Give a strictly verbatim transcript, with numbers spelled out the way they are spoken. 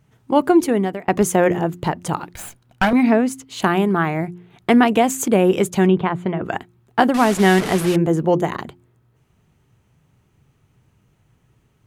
Welcome to another episode of Pep Talks. I'm your host, Cheyenne Meyer, and my guest today is Tony Casanova, otherwise known as the Invisible Dad.